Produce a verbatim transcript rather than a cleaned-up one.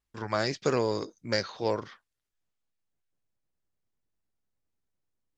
Rumais, pero mejor.